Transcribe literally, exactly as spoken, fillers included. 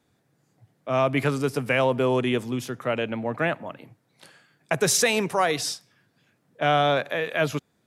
uh, because of this availability of looser credit and more grant money. At the same price uh, as was